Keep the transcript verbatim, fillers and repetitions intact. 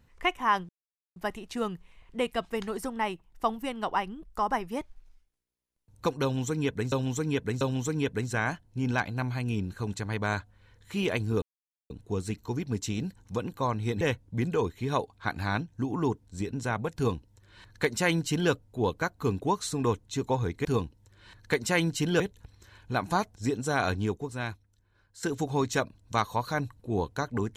khách hàng và thị trường. Đề cập về nội dung này, phóng viên Ngọc Ánh có bài viết. Cộng đồng doanh nghiệp đánh giá doanh nghiệp đánh giá doanh nghiệp đánh giá nhìn lại năm hai nghìn không trăm hai mươi ba, khi ảnh hưởng của dịch cô vít mười chín vẫn còn hiện đề biến đổi khí hậu, hạn hán, lũ lụt diễn ra bất thường. Cạnh tranh chiến lược của các cường quốc xung đột chưa có hồi kết thường. Cạnh tranh chiến lược, lạm phát diễn ra ở nhiều quốc gia. Sự phục hồi chậm và khó khăn của các đối